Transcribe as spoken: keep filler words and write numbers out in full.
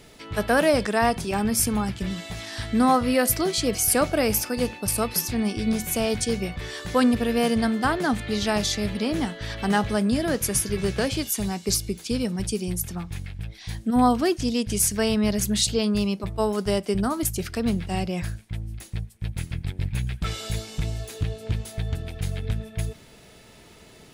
которая играет Яну Симакину. Но в ее случае все происходит по собственной инициативе. По непроверенным данным, в ближайшее время она планирует сосредоточиться на перспективе материнства. Ну а вы делитесь своими размышлениями по поводу этой новости в комментариях.